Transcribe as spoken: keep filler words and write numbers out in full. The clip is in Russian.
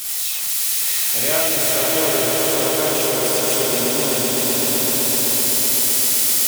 Реальность, которая заканчивается в судьбе.